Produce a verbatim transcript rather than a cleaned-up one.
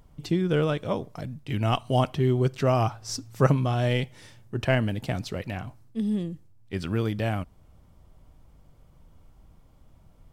Two, they're like, oh, I do not want to withdraw from my retirement accounts right now. Mm-hmm. It's really down.